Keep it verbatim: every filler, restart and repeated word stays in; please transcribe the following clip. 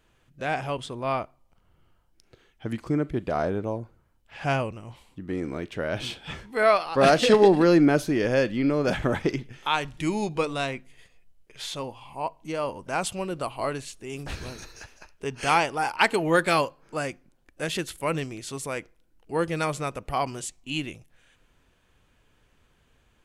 that helps a lot. Have you cleaned up your diet at all? Hell no. You being like trash. Bro, Bro that shit will really mess with your head. You know that, right? I do, but like, it's so hard. Yo, that's one of the hardest things. Like, the diet. Like, I can work out. Like, that shit's fun to me. So it's like, working out's not the problem. It's eating.